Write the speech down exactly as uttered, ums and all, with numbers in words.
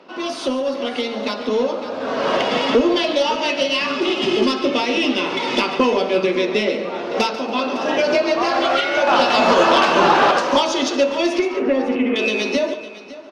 Pessoas, para quem não catou, o melhor vai ganhar uma tubaína. Tá boa, meu D V D? Tá tomando com meu D V D, ninguém vai dar boa. Ó, gente, depois quem quiser adquirir meu D V D,